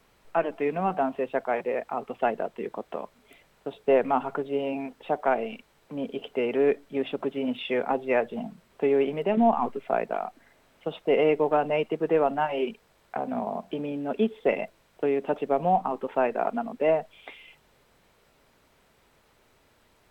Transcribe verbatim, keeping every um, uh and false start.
あるというのは男性社会でアウトサイダーということ、そしてまあ白人社会に生きている有色人種アジア人という意味でもアウトサイダー、そして英語がネイティブではないあの移民の一世という立場もアウトサイダーなので、